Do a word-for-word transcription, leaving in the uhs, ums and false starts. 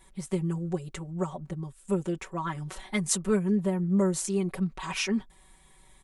Is there no way to rob them of further triumph and spurn their mercy and compassion?